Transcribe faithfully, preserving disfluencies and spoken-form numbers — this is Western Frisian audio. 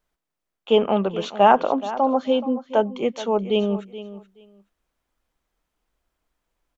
Kin ûnder beskate omstannichheden ta dit soart dingen foarkomme.